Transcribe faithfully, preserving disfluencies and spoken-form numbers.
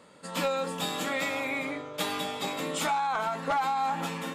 Just a dream. You try, cry.